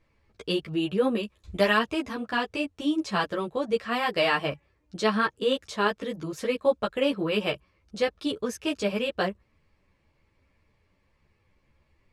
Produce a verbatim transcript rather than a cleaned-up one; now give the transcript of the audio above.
एक वीडियो में डराते धमकाते तीन छात्रों को दिखाया गया है, जहां एक छात्र दूसरे को पकड़े हुए है, जबकि उसके चेहरे पर